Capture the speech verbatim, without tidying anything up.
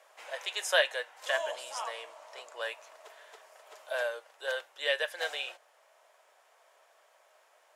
I think it's like a Japanese name. I think like, uh, uh yeah, definitely.